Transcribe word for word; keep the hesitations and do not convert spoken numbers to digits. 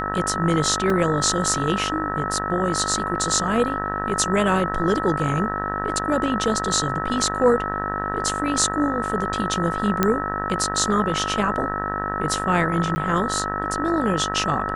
It's ministerial association, it's boys' secret society, it's red-eyed political gang, it's grubby justice of the peace court, it's free school for the teaching of Hebrew, it's snobbish chapel, it's fire engine house, it's milliner's shop.